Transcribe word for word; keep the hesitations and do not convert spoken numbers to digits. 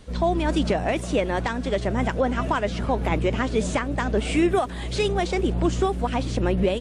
偷瞄记者，而且呢，当这个审判长问他话的时候，感觉他是相当的虚弱，是因为身体不舒服还是什么原因？